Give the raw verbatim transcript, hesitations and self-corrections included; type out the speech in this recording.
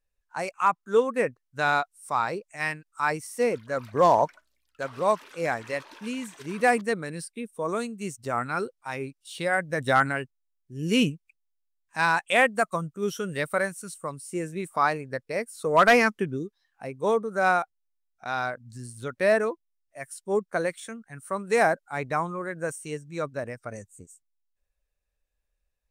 I uploaded the file and I said the Grok, the Grok A I that please rewrite the manuscript following this journal. I shared the journal link. Uh, add the conclusion references from C S V file in the text. So what I have to do, I go to the uh, Zotero export collection and from there I downloaded the C S V of the references.